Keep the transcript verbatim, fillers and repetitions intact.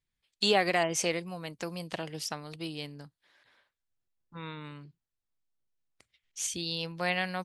y agradecer el momento mientras lo estamos viviendo. Mm, sí, bueno, no.